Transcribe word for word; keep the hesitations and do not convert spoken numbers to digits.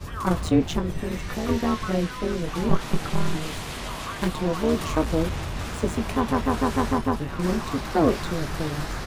Our two champions claimed our playthrough with not declined, and to avoid trouble, Sissy Cat promoted poet to appearance.